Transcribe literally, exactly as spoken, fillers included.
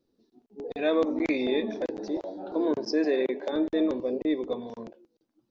yarababwiye ati ko munsezereye kandi numva ndibwa mu nda